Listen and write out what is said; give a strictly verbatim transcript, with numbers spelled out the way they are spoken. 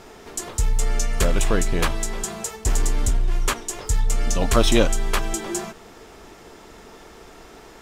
Grab the spray can. Don't press yet.